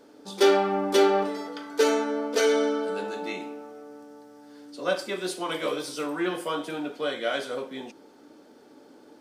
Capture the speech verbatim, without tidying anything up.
And then the D. So let's give this one a go. This is a real fun tune to play, guys. I hope you enjoy.